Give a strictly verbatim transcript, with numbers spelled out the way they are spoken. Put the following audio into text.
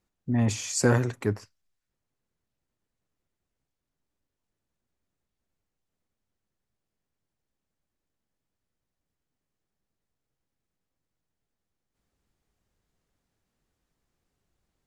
ماشي سهل كده.